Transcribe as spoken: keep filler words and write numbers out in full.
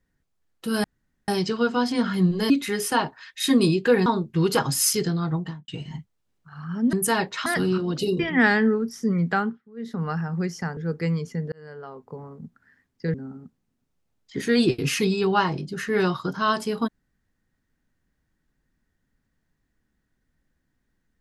对，哎，就会发现很累，一直在是你一个人唱独角戏的那种感觉，啊，那所以我就既然如此，你当初为什么还会想说跟你现在的老公就呢？其实也是意外，就是和他结婚